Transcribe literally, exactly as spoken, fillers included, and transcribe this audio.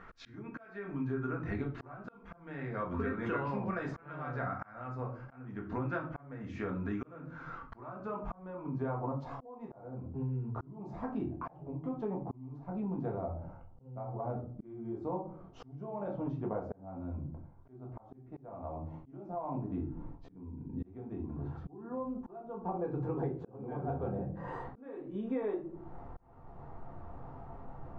지금까지의 문제들은 되게 불안전 판매가 문제예요. 그러니까 충분히 설명하지 않아서 하는 이제 불안전 판매 이슈였는데 이거는 불안전 판매 문제하고는 차원이 다른 음. 금융 사기, 아주 본격적인 금융 사기 문제가 음. 라고 하기 위해서 수조 원의 손실이 발생하는 그래서 다수의 피해자가 나온 이런 상황들이 지금 예견돼 있는 거죠. 물론 불안전 판매도 들어가 있죠. 네. 사건에. 근데 이게